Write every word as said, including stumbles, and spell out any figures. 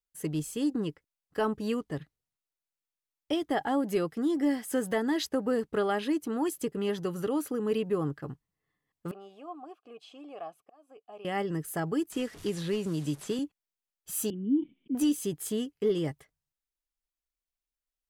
Собеседник — компьютер. Эта аудиокнига создана, чтобы проложить мостик между взрослым и ребенком. В нее мы включили рассказы о реальных событиях из жизни детей семи-десяти лет.